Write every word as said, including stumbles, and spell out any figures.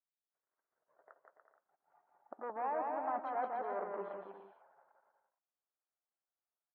Бывает ли моча твердой?